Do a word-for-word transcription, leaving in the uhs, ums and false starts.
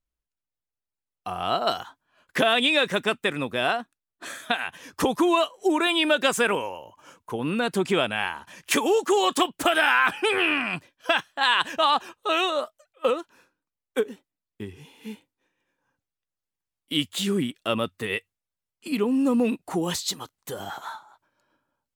ああ、鍵がかかってるのか？ここは俺に任せろ。こんな時はな、強行突破だ。あああええ勢い余っていろんなもん壊しちまった。